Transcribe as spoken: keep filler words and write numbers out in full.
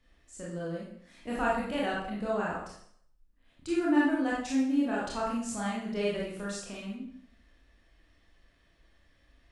said Lily, "if I could get up and go out. Do you remember lecturing me about talking slang the day that he first came?"